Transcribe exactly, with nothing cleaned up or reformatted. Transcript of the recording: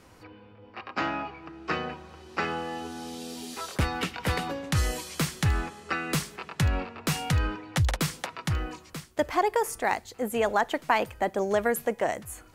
The Pedego Stretch is the electric bike that delivers the goods.